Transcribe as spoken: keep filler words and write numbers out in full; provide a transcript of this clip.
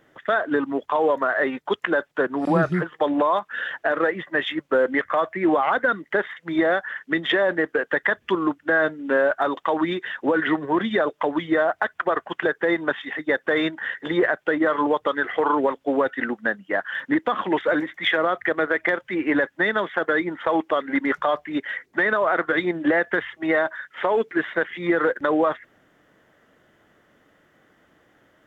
للمقاومة أي كتلة نواب حزب الله الرئيس نجيب ميقاتي، وعدم تسمية من جانب تكتل لبنان القوي والجمهورية القوية أكبر كتلتين مسيحيتين للتيار الوطني الحر والقوات اللبنانية. لتخلص الاستشارات كما ذكرت إلى اثنين وسبعين صوتا لميقاتي، اثنين وأربعين لا تسمية، صوت للسفير نواف